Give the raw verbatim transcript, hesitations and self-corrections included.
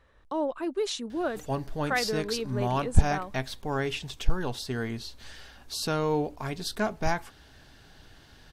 Oh, I wish you would. one point six Mod Pack Exploration Tutorial Series. So, I just got back from